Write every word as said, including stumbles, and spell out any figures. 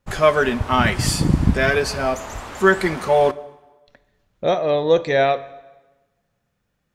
covered in ice. That is how freaking cold. Uh-oh, look out.